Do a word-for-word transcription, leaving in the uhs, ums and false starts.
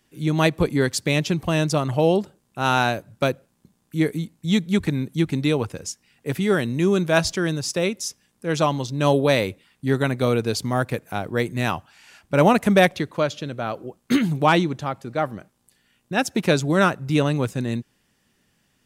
You might put your expansion plans on hold, uh, but you you you can you can deal with this. If you're a new investor in the States, there's almost no way you're going to go to this market uh, right now. But I want to come back to your question about why you would talk to the government. And that's because we're not dealing with an in